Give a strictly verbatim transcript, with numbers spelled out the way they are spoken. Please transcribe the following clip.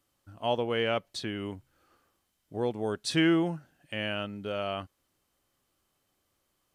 all the way up to World War Two, and uh,